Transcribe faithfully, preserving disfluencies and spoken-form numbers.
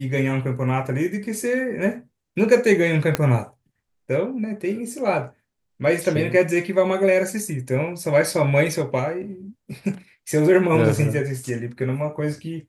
e ganhar um campeonato ali do que ser, né? Nunca ter ganho um campeonato. Então, né, tem esse lado. Mas também não Sim. quer dizer que vai uma galera assistir. Então, só vai sua mãe, seu pai e seus irmãos, assim, te Aham. assistir ali, porque não é uma coisa que